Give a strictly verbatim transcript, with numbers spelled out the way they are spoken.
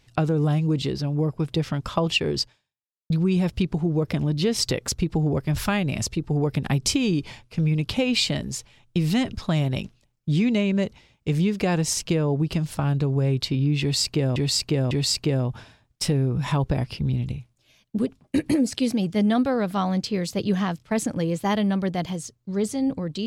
other languages and work with different cultures. We have people who work in logistics, people who work in finance, people who work in I T, communications, event planning, you name it. If you've got a skill, we can find a way to use your skill, your skill, your skill to help our community. Would, excuse me, the number of volunteers that you have presently, is that a number that has risen or decreased?